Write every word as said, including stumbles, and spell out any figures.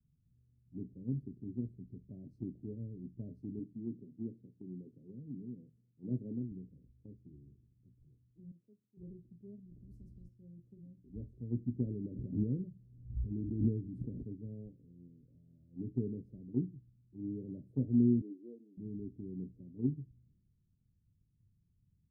Le problème, c'est que les gens ne sont peut-être pas assez au courant et pas assez motivés pour dire chercher du matériel, mais euh, on a vraiment du matériel. Ça, c'est pas très bien. Et une fois que tu le récupères, du coup, ça se passe comment? Lorsqu'on récupère le matériel, on le donnait jusqu'à présent euh, à l'E T M S Arbrig, et on a formé les jeunes de l'E T M S Arbrig